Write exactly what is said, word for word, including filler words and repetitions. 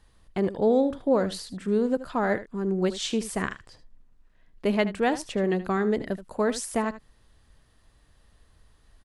An old horse drew the cart on which she sat. They had dressed her in a garment of coarse sack